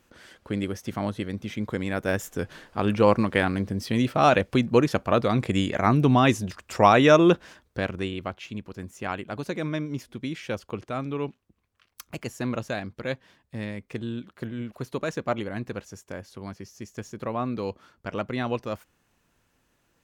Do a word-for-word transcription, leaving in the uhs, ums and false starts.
quindi questi famosi venticinquemila test al giorno che hanno intenzione di fare. E poi Boris ha parlato anche di randomized trial per dei vaccini potenziali. La cosa che a me mi stupisce ascoltandolo è che sembra sempre eh, che, l- che l- questo paese parli veramente per se stesso, come se si stesse trovando per la prima volta da